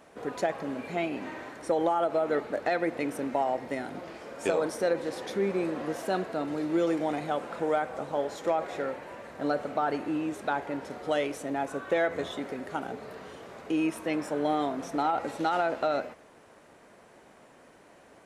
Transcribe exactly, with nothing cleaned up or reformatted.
Protecting the pain. So a lot of other, everything's involved then. So yeah. instead of just treating the symptom, we really want to help correct the whole structure and let the body ease back into place. And as a therapist, you can kind of ease things alone. It's not, it's not a, a